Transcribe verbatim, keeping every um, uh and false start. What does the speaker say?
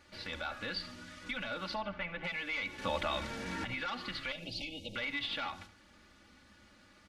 See about this. You know, the sort of thing that Henry the Eighth thought of. And he's asked his friend to see that the blade is sharp.